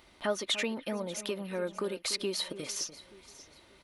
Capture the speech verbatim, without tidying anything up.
Hal's extreme illness giving her a good excuse for this.